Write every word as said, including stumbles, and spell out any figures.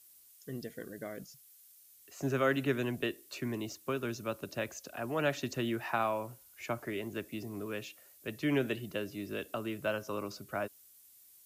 in different regards. Since I've already given a bit too many spoilers about the text, I won't actually tell you how Shokri ends up using the wish, but do know that he does use it. I'll leave that as a little surprise.